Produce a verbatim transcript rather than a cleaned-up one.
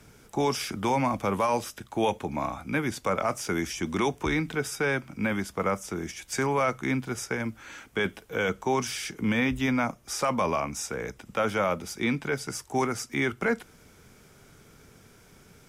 kurš domā par valsti kopumā, nevis par atsevišķu grupu interesēm, nevis par atsevišķu cilvēku interesēm, bet kurš mēģina sabalansēt dažādas intereses, kuras ir pret